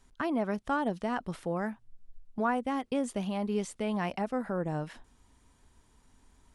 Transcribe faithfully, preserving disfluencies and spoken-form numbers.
I never thought of that before. Why, that is the handiest thing I ever heard of.